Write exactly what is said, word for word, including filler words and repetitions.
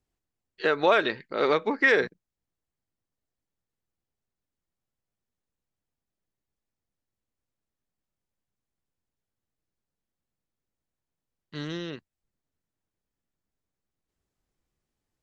É mole? Mas por quê? Hum,